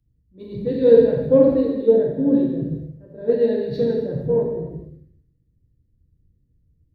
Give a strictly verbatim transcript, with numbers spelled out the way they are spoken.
Ministerio de Transporte y Obras Públicas, a través de la Dirección de Transporte.